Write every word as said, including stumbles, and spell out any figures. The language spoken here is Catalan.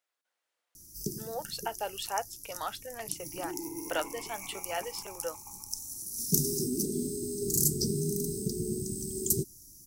Murs atalussats que mostren el setial, prop de Sant Julià de Ceuró.